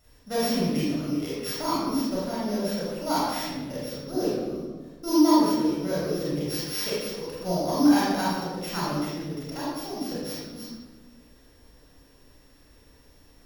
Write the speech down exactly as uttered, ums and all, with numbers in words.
There seem to be no immediate funds, but I know Sir Flush in place of William, who modestly rose in his six-foot form and after the challenge to his tax concessions.